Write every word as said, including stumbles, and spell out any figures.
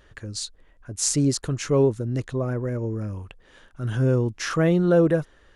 had seized control of the Nikolai Railroad and hurled trainload